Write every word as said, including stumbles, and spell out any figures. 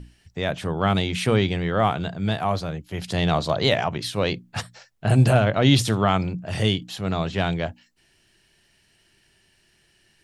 the actual run. Are you sure you're going to be right? And I was only fifteen. I was like, yeah, I'll be sweet. And uh, I used to run heaps when I was younger.